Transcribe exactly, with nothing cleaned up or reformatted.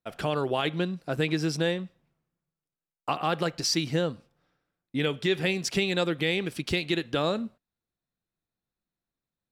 of Connor Weidman, I think is his name. I- I'd like to see him. You know, give Haynes King another game if he can't get it done.